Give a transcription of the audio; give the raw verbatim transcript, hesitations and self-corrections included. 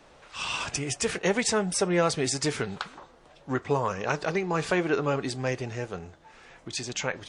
Oh, dear, it's different. Every time somebody asks me, it's a different reply. I, I think my favourite at the moment is Made in Heaven, which is a track